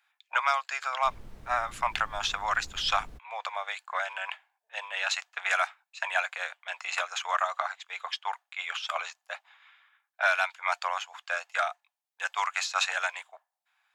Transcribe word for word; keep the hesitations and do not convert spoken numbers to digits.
No me oltiin tuolla äh, Font-Romeussa vuoristossa muutama viikko ennen, ennen ja sitten vielä sen jälkeen mentiin sieltä suoraan kahdeksi viikoksi Turkkiin, jossa oli sitten äh, lämpimät olosuhteet ja, ja Turkissa siellä niinku